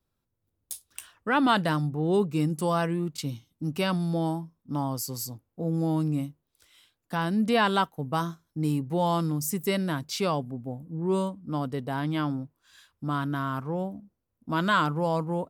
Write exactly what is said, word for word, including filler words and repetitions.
Ramadan bụ oge ntụgharị uche nke mmụọ na ọzụzụ onwe onye ka ndị Alakụba na-ebu ọnụ site na chi ọbụbọ ruo n'ọdịda anyanwụ ma na-arụ ma na-arụ ọrụ